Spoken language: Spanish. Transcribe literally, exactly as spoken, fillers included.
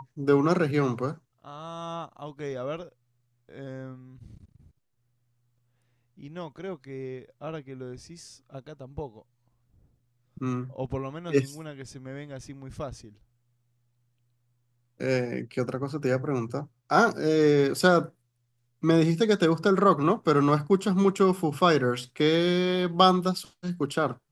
De una región, pues. Ah, ok, a ver. em, y no, creo que ahora que lo decís, acá tampoco. Mm. O por lo menos Es, ninguna que se me venga así muy fácil. eh, ¿qué otra cosa te iba a preguntar? Ah, eh, o sea, me dijiste que te gusta el rock, ¿no? Pero no escuchas mucho Foo Fighters. ¿Qué bandas sueles escuchar?